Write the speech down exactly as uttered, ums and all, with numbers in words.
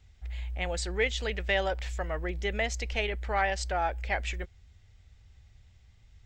and was originally developed from a redomesticated pariah stock captured in